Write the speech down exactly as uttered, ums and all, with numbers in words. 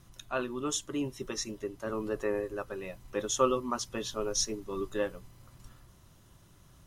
Algunos príncipes intentaron detener la pelea, pero solo más personas se involucraron.